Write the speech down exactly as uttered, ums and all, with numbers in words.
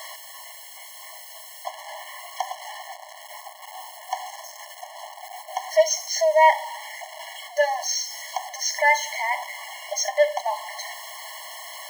So that the, the scratch pad is a bit blocked.